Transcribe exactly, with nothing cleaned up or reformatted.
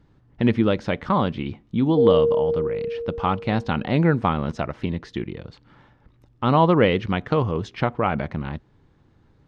And if you like psychology, you will love All the Rage, the podcast on anger and violence out of Phoenix Studios. On All the Rage, my co-host Chuck Rybeck and I